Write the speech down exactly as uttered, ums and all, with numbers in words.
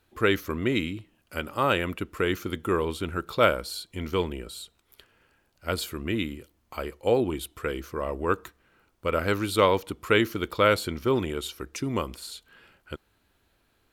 Pray for me, and I am to pray for the girls in her class in Vilnius. As for me, I always pray for our work, but I have resolved to pray for the class in Vilnius for two months,